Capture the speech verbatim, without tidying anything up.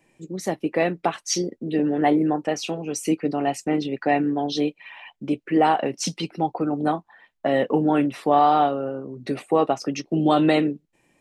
Du coup, ça fait quand même partie de mon alimentation. Je sais que dans la semaine, je vais quand même manger des plats euh, typiquement colombiens, euh, au moins une fois euh, ou deux fois, parce que du coup, moi-même,